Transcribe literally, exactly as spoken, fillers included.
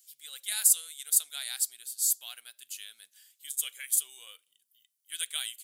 he'd be like, yeah, so, you know, some guy asked me to spot him at the gym, and he was like, hey, so, uh, you're that guy, you